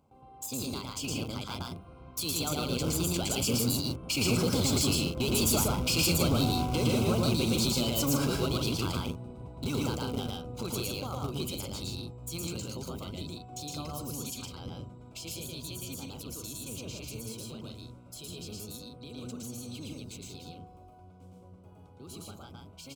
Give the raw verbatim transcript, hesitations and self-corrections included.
现代智能排版，聚焦连中心转接升级，是融合大数据、云计算、时间管理、人员管理为一体的综合管理平台。六大功能破解化部运算难题，精准投放人力，提高作息产能，实现一千七百名作息线上时间全管理，全面升级联络中心运营水平。如需换班。